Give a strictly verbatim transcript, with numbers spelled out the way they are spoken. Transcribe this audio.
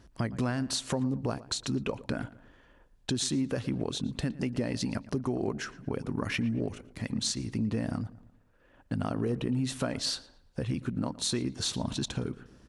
I glanced from the blacks to the doctor, to see that he was intently gazing up the gorge where the rushing water came seething down, and I read in his face that he could not see the slightest hope.